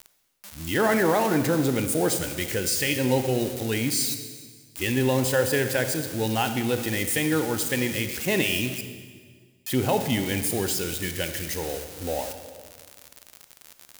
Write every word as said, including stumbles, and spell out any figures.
you're on your own in terms of enforcement, because state and local police in the Lone Star State of Texas will not be lifting a finger or spending a penny to help you enforce those new gun control laws.